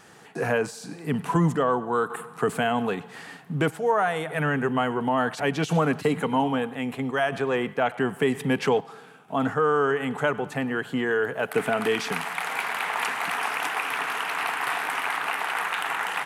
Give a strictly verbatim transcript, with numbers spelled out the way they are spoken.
has improved our work profoundly. Before I enter into my remarks, I just want to take a moment and congratulate Doctor Faith Mitchell on her incredible tenure here at the Foundation.